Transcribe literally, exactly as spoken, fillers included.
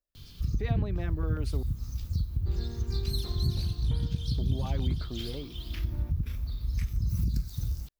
family members, or why we create.